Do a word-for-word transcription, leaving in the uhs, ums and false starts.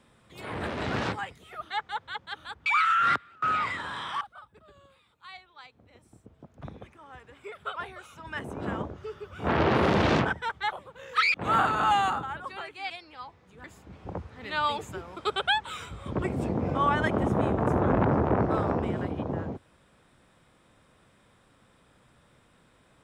I like you. I like this. Oh my god. My hair's so messy now. Let's do it again, y'all. I didn't no. think so. Oh, I like this view. It's fun. Oh man, I hate that.